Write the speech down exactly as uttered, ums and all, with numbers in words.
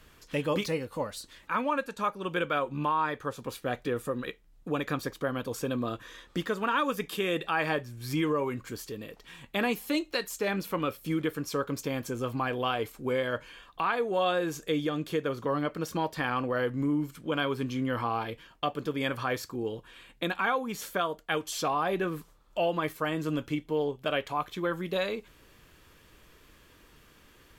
they go Be- take a course. I wanted to talk a little bit about my personal perspective from when it comes to experimental cinema, because when I was a kid, I had zero interest in it. And I think that stems from a few different circumstances of my life where I was a young kid that was growing up in a small town where I moved when I was in junior high up until the end of high school. And I always felt outside of all my friends and the people that I talked to every day.